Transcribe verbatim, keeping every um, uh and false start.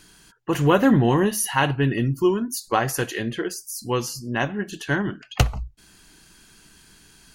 But whether Morris had been influenced by such interests was never determined.